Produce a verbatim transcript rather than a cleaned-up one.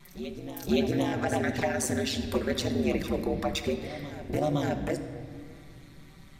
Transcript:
Jediná vada na kráse naší podvečerní rychlokoupačky byla má bez...